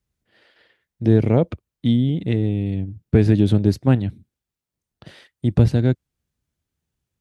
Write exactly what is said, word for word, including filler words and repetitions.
de rap y eh, pues ellos son de España. Y pasa acá,